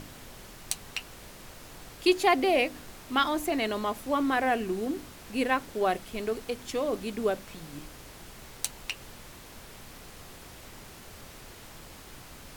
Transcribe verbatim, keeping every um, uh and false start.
Kich adek ma oseneno mafua maralum gi rakwar kendo e choo gidwa pii.